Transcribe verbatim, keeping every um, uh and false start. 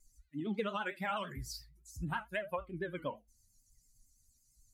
and you don't get a lot of calories. It's not that fucking difficult.